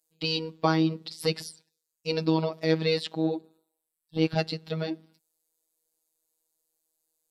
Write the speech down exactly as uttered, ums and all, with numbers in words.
तीन point six इन दोनों average को रेखा चित्र में